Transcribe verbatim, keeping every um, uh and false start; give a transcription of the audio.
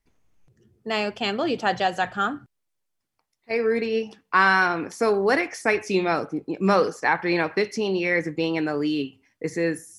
Nayo Campbell, Utah Jazz dot com. Hey, Rudy. Um, so what excites you most, most after, you know, fifteen years of being in the league? This is